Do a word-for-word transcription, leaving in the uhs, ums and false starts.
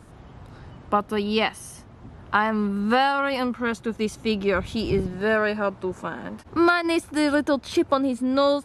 But uh, yes, I'm very impressed with this figure. He is very hard to find. Mine is the little chip on his nose